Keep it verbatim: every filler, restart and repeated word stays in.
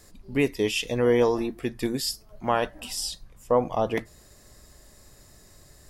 British and rarely produced marques from other countries.